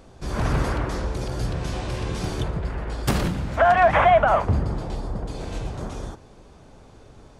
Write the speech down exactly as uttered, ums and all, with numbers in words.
Loader Sabo.